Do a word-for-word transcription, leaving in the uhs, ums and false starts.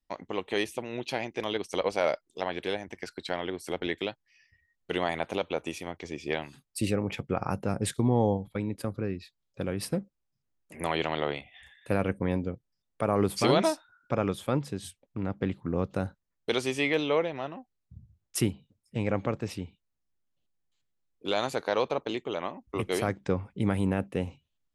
Por lo que he visto, mucha gente no le gustó, la, o sea, la mayoría de la gente que escuchaba no le gustó la película, pero imagínate la platísima que se hicieron. Se hicieron mucha plata. Es como Five Nights at Freddy's. ¿Te la viste? No, yo no me lo vi. Te la recomiendo. Para los ¿Sí, buena? fans, para los fans es una peliculota. Pero sí sigue el lore, mano. Sí, en gran parte sí. Le van a sacar otra película, ¿no? Por lo que vi. Exacto, imagínate.